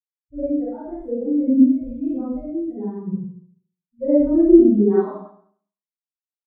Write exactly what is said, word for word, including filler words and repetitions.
तो इस दवा का सेवन करने से पहले डॉक्टर की सलाह लें। गर्भवती महिलाओं